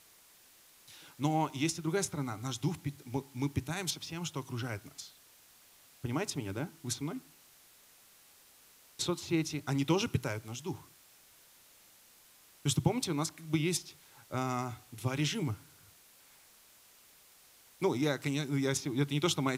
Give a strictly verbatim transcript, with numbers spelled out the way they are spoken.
Но есть и другая сторона. Наш дух, мы питаемся всем, что окружает нас. Понимаете меня, да? Вы со мной? Соцсети, они тоже питают наш дух. Потому что, помните, у нас как бы есть э, два режима. Ну, я, я, это не то, что моя